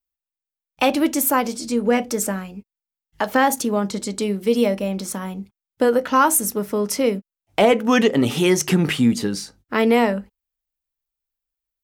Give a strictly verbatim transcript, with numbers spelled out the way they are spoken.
Edward decided to do web design. At first he wanted to do video game design, but the classes were full too. Edward and his computers. I know.